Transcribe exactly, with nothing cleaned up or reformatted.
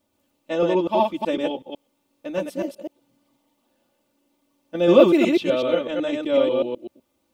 and a little coffee table, and that's it. And they look at each other and they go,